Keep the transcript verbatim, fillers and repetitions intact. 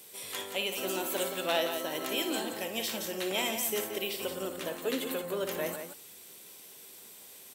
А если у нас разбивается один, мы, конечно же, меняем все три, чтобы на подоконничках было красиво.